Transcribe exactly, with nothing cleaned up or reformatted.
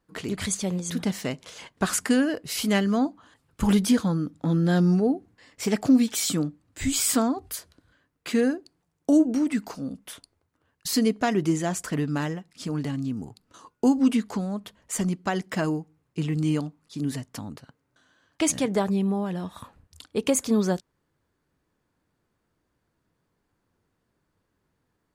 clé du christianisme. Tout à fait. Parce que finalement, pour le dire en, en un mot, c'est la conviction puissante que, au bout du compte, ce n'est pas le désastre et le mal qui ont le dernier mot. Au bout du compte, ça n'est pas le chaos et le néant qui nous attendent. Qu'est-ce qui est le dernier mot alors ? Et qu'est-ce qui nous attend ?